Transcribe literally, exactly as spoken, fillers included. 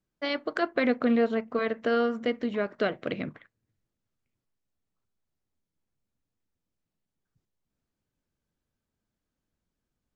de época, pero con los recuerdos de tu yo actual, por ejemplo.